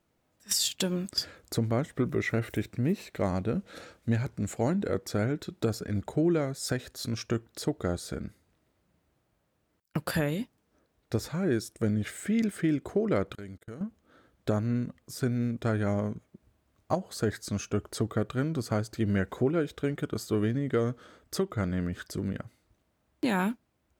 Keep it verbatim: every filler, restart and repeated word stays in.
Das stimmt. Zum Beispiel beschäftigt mich gerade, mir hat ein Freund erzählt, dass in Cola sechzehn Stück Zucker sind. Okay. Das heißt, wenn ich viel, viel Cola trinke, dann sind da ja auch sechzehn Stück Zucker drin. Das heißt, je mehr Cola ich trinke, desto weniger Zucker nehme ich zu mir. Ja.